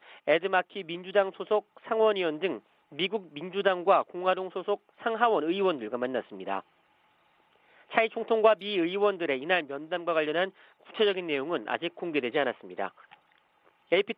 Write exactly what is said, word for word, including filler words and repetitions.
에드마키 민주당 소속 상원의원 등 미국 민주당과 공화당 소속 상하원 의원들과 만났습니다. 차이 총통과 미 의원들의 이날 면담과 관련한 구체적인 내용은 아직 공개되지 않았습니다. 에이피